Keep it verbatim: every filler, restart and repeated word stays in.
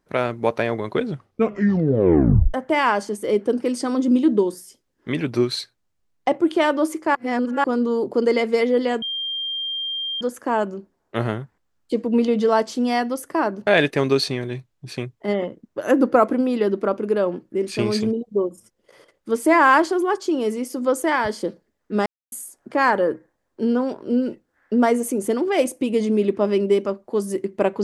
Pra botar em alguma coisa? Não, até acha, é, tanto que eles chamam de milho doce. Milho doce. É porque é adocicado, né? Quando, quando ele é verde, ele é adocicado. Aham. Tipo, o milho de latinha é adocicado. É, ele tem um docinho ali. Sim. É, é do próprio milho, é do próprio grão. Eles Sim, chamam de sim. milho doce. Você acha as latinhas, isso você acha. Mas, cara, não. n- Mas assim, você não vê espiga de milho pra vender pra cozer, pra